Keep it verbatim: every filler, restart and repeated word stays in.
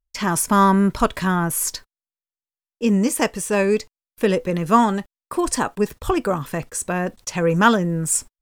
Taos Farm podcast. In this episode, Philip and Yvonne caught up with polygraph expert Terry Mullins.